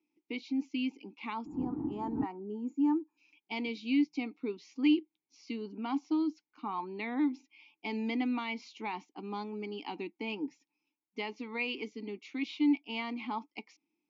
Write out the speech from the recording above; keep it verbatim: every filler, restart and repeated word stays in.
deficiencies in calcium and magnesium, and is used to improve sleep, soothe muscles, calm nerves, and minimize stress, among many other things. Desiree is a nutrition and health expert